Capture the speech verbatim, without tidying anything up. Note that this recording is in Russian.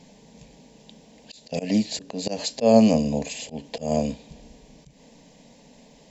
столица Казахстана Нур-Султан.